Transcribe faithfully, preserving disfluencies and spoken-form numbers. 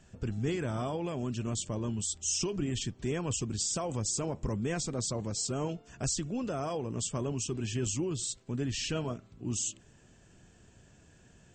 Primeira aula onde nós falamos sobre este tema, sobre salvação, a promessa da salvação. A segunda aula nós falamos sobre Jesus, quando ele chama os